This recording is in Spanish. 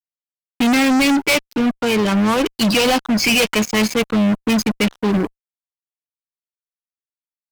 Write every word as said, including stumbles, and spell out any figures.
Finalmente triunfa el amor y Yola consigue casarse con el príncipe Zulu.